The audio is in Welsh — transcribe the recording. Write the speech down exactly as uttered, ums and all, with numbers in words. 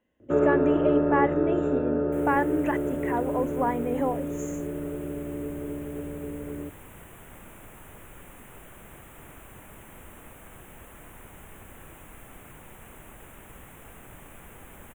Bydd ganddi ei barn ei hun, barn radical o flaen ei hoes.